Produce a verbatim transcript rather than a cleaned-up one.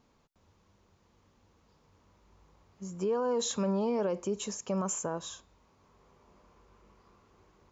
сделаешь мне эротический массаж